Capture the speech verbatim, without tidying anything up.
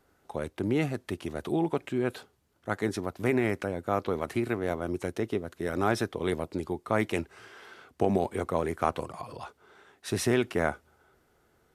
että miehet tekivät ulkotyöt, rakensivat veneitä ja kaatoivat hirveä vai mitä tekivätkin. Ja naiset olivat niin kuin kaiken pomo, joka oli katon alla. Se selkeä